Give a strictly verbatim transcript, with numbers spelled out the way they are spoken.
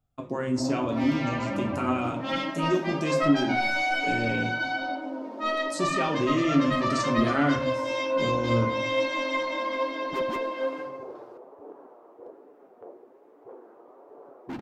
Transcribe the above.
Rapport inicial ali, né, de tentar entender o contexto é, social dele, contexto familiar. Uh,